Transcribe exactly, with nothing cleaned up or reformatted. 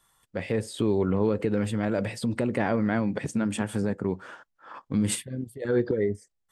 بحسه اللي هو كده ماشي معايا، لا بحسه مكلكع قوي معاهم، بحس ان انا مش عارف اذاكره ومش فاهم فيه قوي كويس.